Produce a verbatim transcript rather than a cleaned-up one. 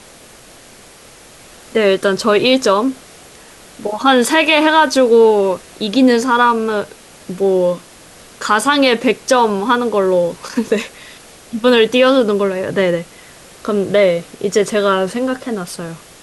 네, 일단 저희 일 점. 뭐 한 세 개 해가지고 이기는 사람은 뭐 가상의 백 점 하는 걸로 네. 이분을 띄워주는 걸로 해요. 네네. 그럼 네, 이제 제가 생각해놨어요.